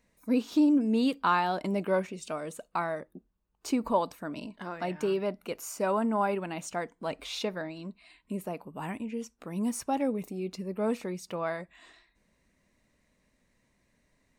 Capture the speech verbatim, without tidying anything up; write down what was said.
Freaking meat aisle in the grocery stores are too cold for me. Oh, like, yeah. David gets so annoyed when I start, like, shivering. He's like, well, why don't you just bring a sweater with you to the grocery store?